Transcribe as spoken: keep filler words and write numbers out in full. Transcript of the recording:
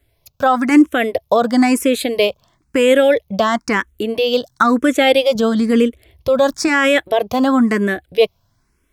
Provident fund ഓർഗനൈസേഷന്റെ payroll data ഇന്ത്യയിൽ ഔപചാരിക ജോലികളിൽ തുടർച്ചയായ വർധനവുണ്ടെന്ന് വ്യക്തമാക്കുന്നു.